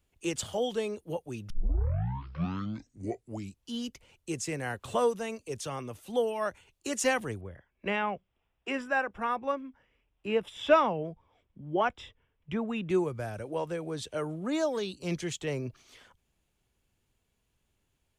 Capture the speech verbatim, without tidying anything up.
It's holding what we what we eat. It's in our clothing. It's on the floor. It's everywhere. Now, is that a problem? If so, what do we do about it? Well, there was a really interesting